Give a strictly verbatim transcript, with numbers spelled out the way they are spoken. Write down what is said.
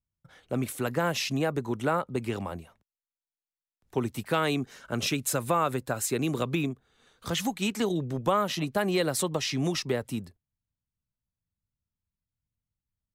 למפלגה השנייה בגודלה בגרמניה. פוליטיקאים, אנשי צבא ותעשיינים רבים חשבו כי היטלר הוא בובה שניתן יהיה לעשות בה שימוש בעתיד.